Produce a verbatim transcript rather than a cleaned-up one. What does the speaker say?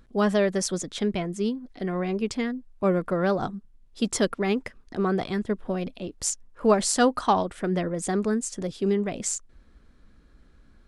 whether this was a chimpanzee, an orangutan, or a gorilla. He took rank among the anthropoid apes, who are so called from their resemblance to the human race.